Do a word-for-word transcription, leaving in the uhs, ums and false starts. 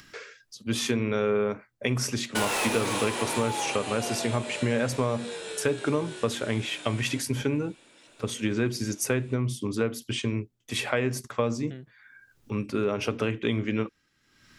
so ein bisschen äh, ängstlich gemacht, wieder so direkt was Neues zu starten. Weißt? Deswegen habe ich mir erstmal Zeit genommen, was ich eigentlich am wichtigsten finde, dass du dir selbst diese Zeit nimmst und selbst ein bisschen dich heilst quasi. Mhm. Und äh, anstatt direkt irgendwie eine